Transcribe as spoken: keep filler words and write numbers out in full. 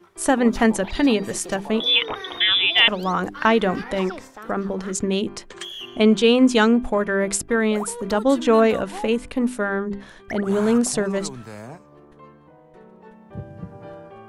Seven pence a penny of this stuff ain't get along, I don't think, grumbled his mate. And Jane's young porter experienced the double joy of faith confirmed and willing service.